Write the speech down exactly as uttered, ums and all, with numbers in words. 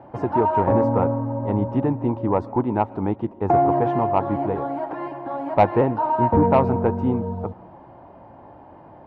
University of Johannesburg, and he didn't think he was good enough to make it as a professional rugby player. But then, in two thousand thirteen, a